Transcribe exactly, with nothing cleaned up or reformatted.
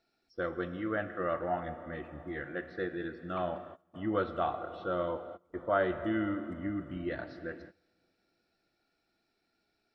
So when you enter a wrong information here, let's say there is no U S dollar. So if I do U D S, let's